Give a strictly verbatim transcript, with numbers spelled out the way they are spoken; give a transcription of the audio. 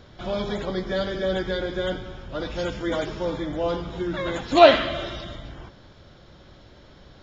Closing, coming down and down and down and down. On the count of three, eyes closing. One, two, three, swing!